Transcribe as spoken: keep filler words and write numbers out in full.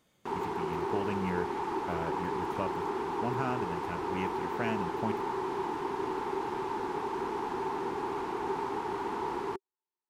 If you could be, you know, holding your, uh, your your club with one hand and then kind of wave to your friend and point.